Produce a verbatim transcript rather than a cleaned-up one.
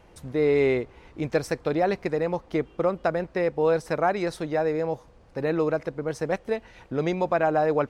de intersectoriales que tenemos que prontamente poder cerrar y eso ya debemos tenerlo durante el primer semestre. Lo mismo para la de Hualpén.